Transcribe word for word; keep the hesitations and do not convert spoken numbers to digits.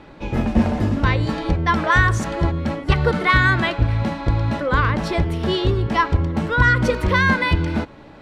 Mají tam lásku jako trámek, pláče tchýňka, pláče tchánek.